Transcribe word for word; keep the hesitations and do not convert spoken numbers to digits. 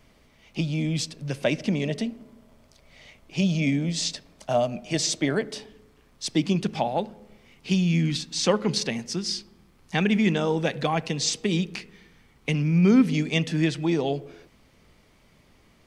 He used the faith community. He used um, his Spirit speaking to Paul. He used circumstances. How many of you know that God can speak and move you into his will